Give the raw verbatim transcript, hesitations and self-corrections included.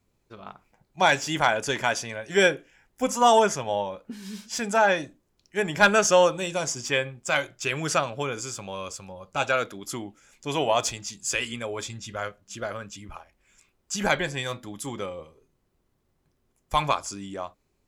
是吧？卖鸡排的最开心了，因为不知道为什么现在，因为你看那时候那一段时间在节目上或者是什么什么大家的赌注都说我要请几谁赢了我请几百几百份鸡排，鸡排变成一种赌注的方法之一啊。